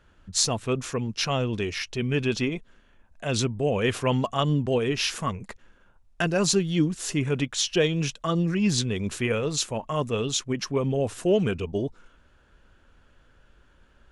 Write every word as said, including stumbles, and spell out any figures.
suffered from childish timidity, as a boy from unboyish funk, and as a youth he had exchanged unreasoning fears for others which were more formidable.